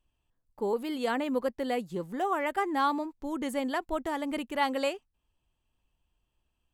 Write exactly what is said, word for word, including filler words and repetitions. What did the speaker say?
கோவில் யானை முகத்துல எவ்ளோ அழகா நாமம், பூ டிசைன்லாம் போட்டு அலங்கரிக்கறாங்களே...